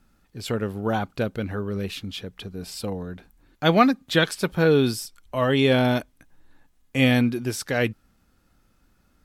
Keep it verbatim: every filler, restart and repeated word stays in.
is sort of wrapped up in her relationship to this sword. I want to juxtapose Arya and this guy